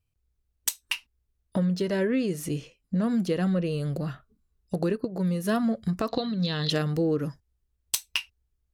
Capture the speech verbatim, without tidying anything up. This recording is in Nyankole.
Omugyera Rwizi n'omugyera muraingwa ogurikugumizamu mpaka omu nyanja mbuuro.